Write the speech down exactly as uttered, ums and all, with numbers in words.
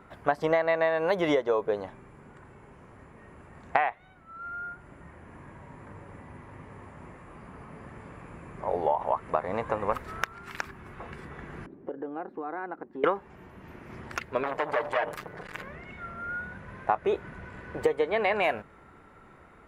Masih nenek-nenek aja dia jawabannya. Eh. Allahu Akbar, ini teman-teman. Terdengar suara anak kecil meminta jajan. Tapi jajannya nenen.